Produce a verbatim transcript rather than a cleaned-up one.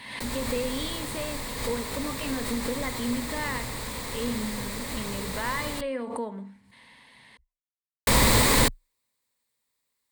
¿Qué te dice? ¿O es como que no sientes la química en, en el baile o cómo?